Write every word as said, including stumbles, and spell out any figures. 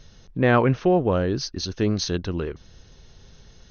Now, in four ways is a thing said to live.